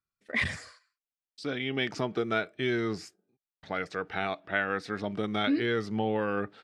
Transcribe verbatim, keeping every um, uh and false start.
So you make something that is plaster pa- Paris or something that mm-hmm. is more